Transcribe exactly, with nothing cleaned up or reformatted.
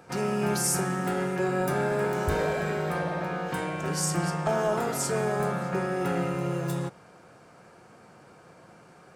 December, this is all so clear.